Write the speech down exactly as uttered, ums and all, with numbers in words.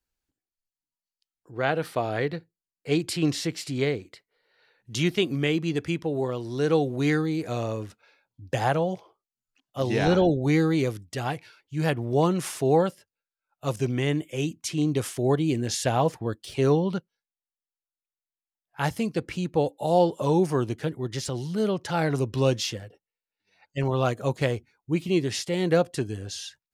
Ratified eighteen sixty-eight. Do you think maybe the people were a little weary of battle? A yeah. little weary of die? You had one-fourth of the men eighteen to forty in the South were killed. I think the people all over the country were just a little tired of the bloodshed. And we're like, okay, we can either stand up to this